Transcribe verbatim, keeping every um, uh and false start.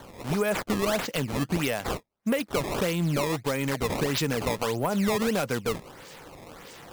U S P S and U P S. Make the same no-brainer decision as over one million other businesses.